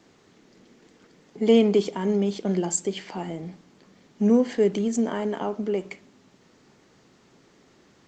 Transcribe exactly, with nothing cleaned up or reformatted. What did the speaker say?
Lehn dich an mich und lass dich fallen, nur für diesen einen Augenblick.